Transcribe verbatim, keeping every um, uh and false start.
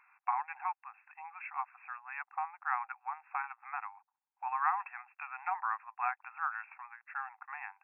Bound and helpless, the English officer lay upon the ground at one side of the meadow, while around him stood a number of the black deserters from the German command.